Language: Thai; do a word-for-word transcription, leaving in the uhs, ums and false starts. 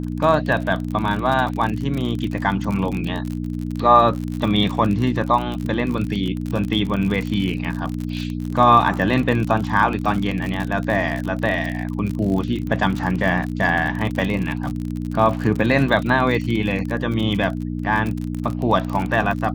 ก็จะแบบประมาณว่าวันที่มีกิจกรรมชมรมเงี้ยก็จะมีคนที่จะต้องไปเล่นดนตรีดนตรีบนเวทีอย่างเงี้ยครับก็อาจจะเล่นเป็นตอนเช้าหรือตอนเย็นอันเนี้ยแล้วแต่แล้วแต่คุณครูที่ประจำชั้นจะจะให้ไปเล่นนะครับก็คือไปเล่นแบบหน้าเวทีเลยก็จะมีแบบการประกวดของแต่ละ